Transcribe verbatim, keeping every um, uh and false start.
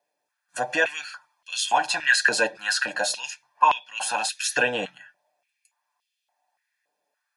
Во-первых, позвольте мне сказать несколько слов по вопросу распространения.